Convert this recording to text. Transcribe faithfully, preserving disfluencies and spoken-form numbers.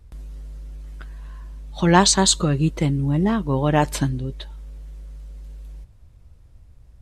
Jolas asko egiten nuela gogoratzen dut.